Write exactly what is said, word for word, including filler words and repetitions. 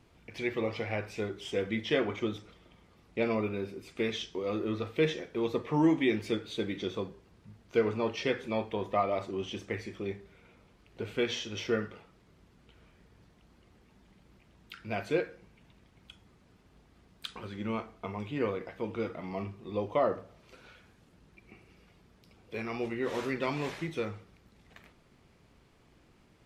Today for lunch I had ceviche, which was, you know what it is, it's fish. Well, it was a fish, it was a Peruvian ceviche, so there was no chips, no tostadas. It was just basically the fish, the shrimp, and that's it. I was like, you know what, I'm on keto, like, I feel good, I'm on low carb. Then I'm over here ordering Domino's pizza.